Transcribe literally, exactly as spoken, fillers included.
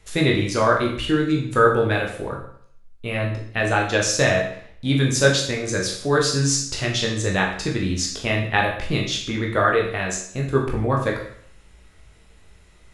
Affinities are a purely verbal metaphor, and as I just said, even such things as forces, tensions, and activities can, at a pinch, be regarded as anthropomorphic